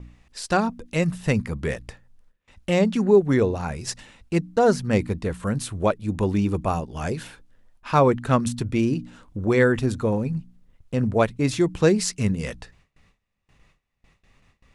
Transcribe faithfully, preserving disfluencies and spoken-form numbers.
Stop and think a bit, and you will realize it does make a difference what you believe about life, how it comes to be, where it is going, and what is your place in it.